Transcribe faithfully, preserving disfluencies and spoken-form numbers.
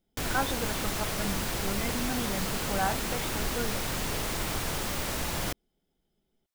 A causa della sua forte ambizione rimane idem popolare per i suoi progetti.